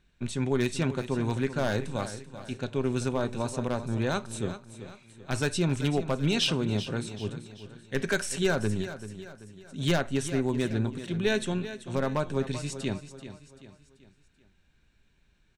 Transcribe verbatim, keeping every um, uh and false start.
тем более тем, который вовлекает вас и который вызывает у вас обратную реакцию, а затем в него подмешивание происходит, это как с ядами. Яд, если его медленно употреблять, он вырабатывает резистентность.